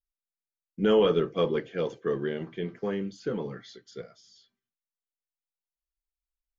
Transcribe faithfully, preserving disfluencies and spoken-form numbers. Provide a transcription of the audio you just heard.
No other public health program can claim similar success.